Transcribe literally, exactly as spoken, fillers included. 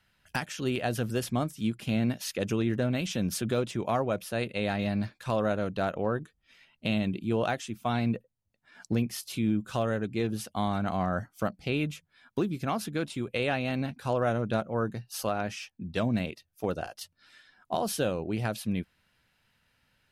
Actually, as of this month, you can schedule your donations. So go to our website, A I N Colorado dot org, and you'll actually find links to Colorado Gives on our front page. I believe you can also go to A I N Colorado dot org slash donate for that. Also, we have some new